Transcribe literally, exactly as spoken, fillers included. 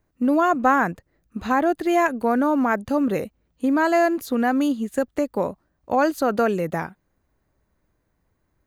ᱱᱚᱣᱟ ᱵᱟᱸᱫᱽ ᱵᱷᱟᱨᱚᱛ ᱨᱮᱭᱟᱜ ᱜᱚᱱᱚᱢᱟᱫᱽᱫᱷᱚᱢ ᱨᱮ ᱦᱤᱢᱟᱞᱚᱭᱟᱱ ᱥᱩᱱᱟᱢᱤ ᱦᱤᱥᱟᱹᱵᱽᱛᱮ ᱠᱚ ᱚᱞ ᱥᱚᱫᱚᱨ ᱞᱮᱫᱟ ᱾